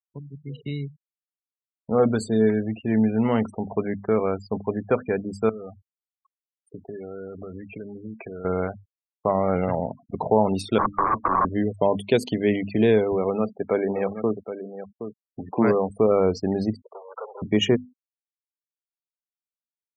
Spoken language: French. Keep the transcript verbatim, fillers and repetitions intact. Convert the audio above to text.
pour des péchés. Ouais, bah c'est vu qu'il est musulman et que son producteur, euh, son producteur qui a dit ça, euh, c'était euh, bah, vu que la musique, euh, enfin, euh, je crois en islam, vu, enfin en tout cas ce qu'il véhiculait, euh, ouais, Renoir, c'était pas les meilleures choses, c'était pas les meilleures choses. Du coup, ouais. euh, en soi, euh, ces musiques, c'était comme des péchés.